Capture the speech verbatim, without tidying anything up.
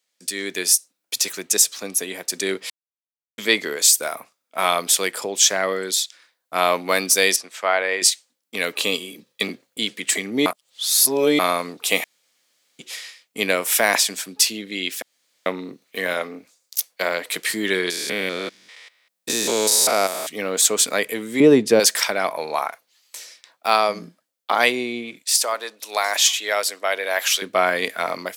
do. There's particular disciplines that you have to do. Vigorous though. Um, so like cold showers, um, Wednesdays and Fridays. You know, can't eat and eat between meals. Sleep. Um, can't. You know, fasting from T V, from um, uh, computers. Uh, you know, social. Like it really does cut out a lot. Um, I started last year. I was invited actually by um, my